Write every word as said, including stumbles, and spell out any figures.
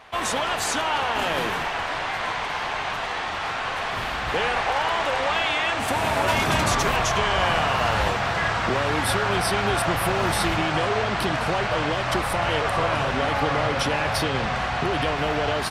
Left side. And all the way in for a Ravens touchdown. Well, we've certainly seen this before, C D. No one can quite electrify a crowd like Lamar Jackson. Really don't know what else